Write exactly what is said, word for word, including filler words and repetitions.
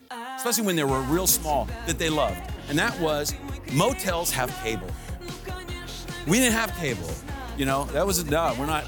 especially when they were real small, that they loved. And that was, motels have cable. We didn't have cable, you know, that was, no, we're not,